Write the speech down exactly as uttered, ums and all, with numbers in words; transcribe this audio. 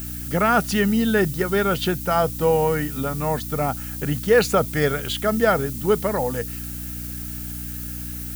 Grazie mille di aver accettato la nostra richiesta per scambiare due parole